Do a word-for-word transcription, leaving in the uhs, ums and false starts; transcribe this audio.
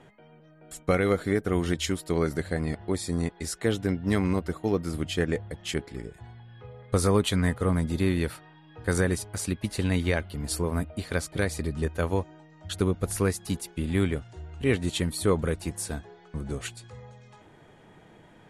В порывах ветра уже чувствовалось дыхание осени, и с каждым днем ноты холода звучали отчетливее. Позолоченные кроны деревьев казались ослепительно яркими, словно их раскрасили для того, чтобы подсластить пилюлю, прежде чем все обратится в дождь.